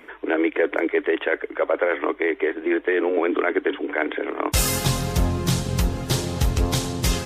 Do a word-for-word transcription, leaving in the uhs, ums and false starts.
una mica el tanquet echa cap atrás, no? Que, que és dir-te en un moment donat que tens un càncer, no?